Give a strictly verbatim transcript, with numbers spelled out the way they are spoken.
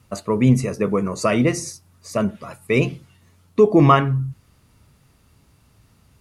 las provincias de Buenos Aires, Santa Fe, Tucumán.